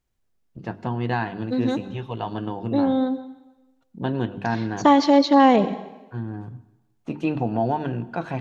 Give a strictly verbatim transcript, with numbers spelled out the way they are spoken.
จับต้องไม่ได้มันคืออือฮึสิ่งที่คนเรามโนขึ้นอืมามมันเหมือนกันนะใช่ใช่ใช่อ่าจริงๆผมมองว่ามันก็คล้าย